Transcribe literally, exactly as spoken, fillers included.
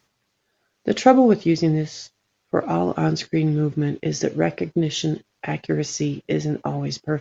The trouble with using this for all on-screen movement is that recognition accuracy isn't always perfect.